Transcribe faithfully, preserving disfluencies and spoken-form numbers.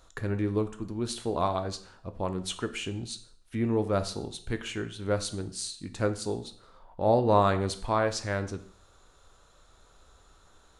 Kennedy looked with wistful eyes upon inscriptions, funeral vessels, pictures, vestments, utensils, all lying as pious hands had